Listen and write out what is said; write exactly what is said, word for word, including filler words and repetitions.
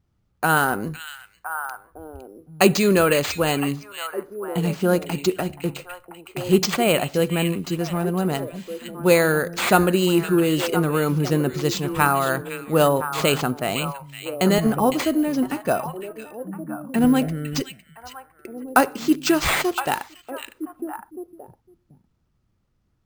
um, I do notice when, and I feel like I do, I, I, I hate to say it, I feel like men do this more than women, where somebody who is in the room, who's in the position of power, will say something, and then all of a sudden there's an echo. And I'm like, D- uh, he just said that.